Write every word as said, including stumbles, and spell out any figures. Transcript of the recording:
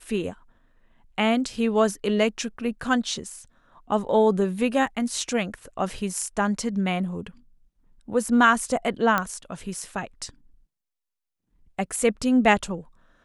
fear, and he was electrically conscious of all the vigor and strength of his stunted manhood, was master at last of his fate. Accepting battle,